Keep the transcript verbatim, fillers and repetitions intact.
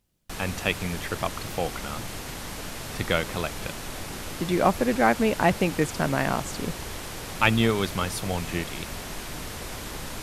and taking the trip up to Faulkner to go collect it. Did you offer to drive me? I think this time I asked you. I knew it was my sworn duty.